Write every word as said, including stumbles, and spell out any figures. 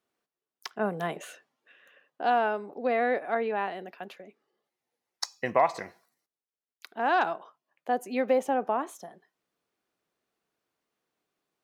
Oh, nice. Um, where are you at in the country? In Boston. Oh, that's you're based out of Boston.